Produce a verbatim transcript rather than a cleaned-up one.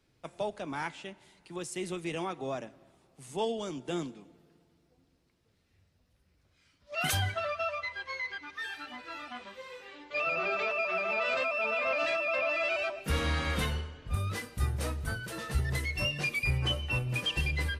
A polca marcha que vocês ouvirão agora. Vou andando.